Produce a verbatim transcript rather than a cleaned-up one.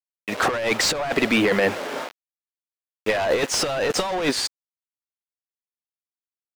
Craig, so happy to be here, man. Yeah, it's uh, it's always